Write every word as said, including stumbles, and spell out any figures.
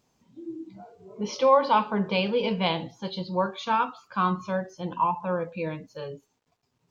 The stores offer daily events such as workshops, concerts, and author appearances.